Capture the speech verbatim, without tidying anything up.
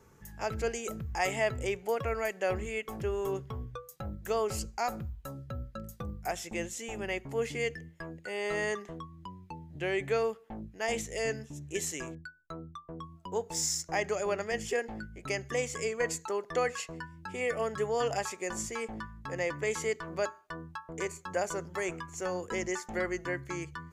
Actually, I have a button right down here to goes up. As you can see when I push it, and there you go, nice and easy. Oops, I do I want to mention, you can place a redstone torch here on the wall as you can see when I place it, but it doesn't break, so it is very derpy